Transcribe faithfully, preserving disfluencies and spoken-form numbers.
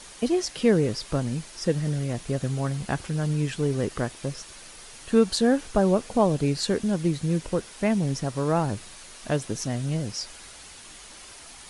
"It is curious, Bunny," said Henriette the other morning, after an unusually late breakfast, "to observe by what qualities certain of these Newport families have arrived, as the saying is."